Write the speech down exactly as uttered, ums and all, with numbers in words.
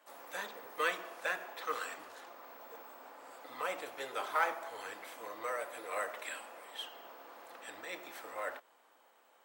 That might, that time might have been the high point for American art galleries, and maybe for art